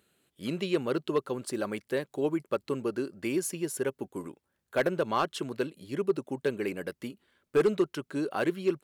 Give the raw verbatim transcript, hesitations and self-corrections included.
இந்திய மருத்துவ கவுன்சில் அமைத்த கோவிட் பத்தொன்பது தேசிய சிறப்புக்குழு கடந்த மார்ச் முதல் இருபது கூட்டங்களை நடத்தி, பெருந்தொற்றுக்கு அறிவியல்